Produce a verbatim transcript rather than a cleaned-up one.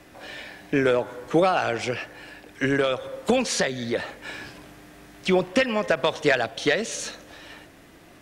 leur courage, leurs conseils qui ont tellement apporté à la pièce